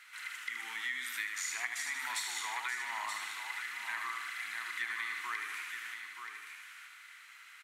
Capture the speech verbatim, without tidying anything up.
You will use the exact same muscles all day long, never, never give any a break.